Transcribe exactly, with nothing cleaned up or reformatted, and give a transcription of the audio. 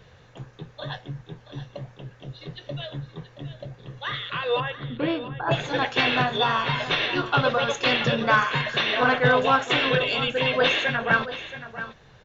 Big butts and I cannot lie. You other brothers can't deny. When a girl walks in with an infinite waist and around.